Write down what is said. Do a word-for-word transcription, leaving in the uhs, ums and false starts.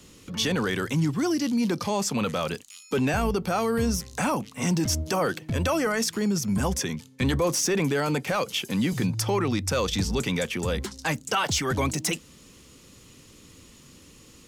Generator, and you really didn't mean to call someone about it. But now the power is out, and it's dark, and all your ice cream is melting. And you're both sitting there on the couch, and you can totally tell she's looking at you like, I thought you were going to take...